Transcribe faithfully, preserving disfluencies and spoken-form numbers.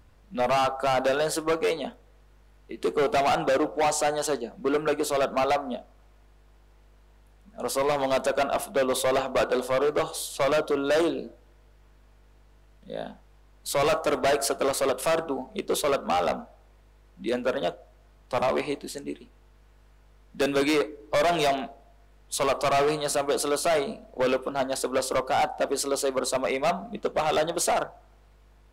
neraka, dan lain sebagainya. Itu keutamaan baru puasanya saja, belum lagi sholat malamnya. Rasulullah mengatakan afdalus shalah ba'dal faridah sholatul lail. Ya, sholat terbaik setelah sholat fardu itu sholat malam. Di antaranya tarawih itu sendiri. Dan bagi orang yang sholat tarawihnya sampai selesai, walaupun hanya sebelas rakaat tapi selesai bersama imam, itu pahalanya besar.